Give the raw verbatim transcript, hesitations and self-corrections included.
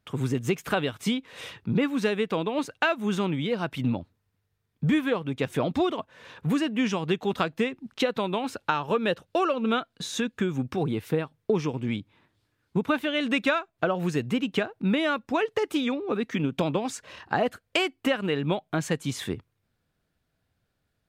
vous êtes extraverti, mais vous avez tendance à vous ennuyer rapidement. Buveur de café en poudre, vous êtes du genre décontracté qui a tendance à remettre au lendemain ce que vous pourriez faire aujourd'hui. Vous préférez le déca ? Alors vous êtes délicat, mais un poil tatillon avec une tendance à être éternellement insatisfait.